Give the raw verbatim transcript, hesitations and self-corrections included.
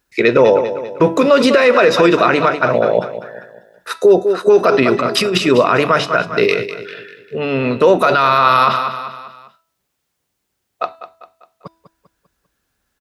けれど、僕の時代までそういうとこありま、あの、福岡、福岡というか九州はありましたんで、うん、どうかな。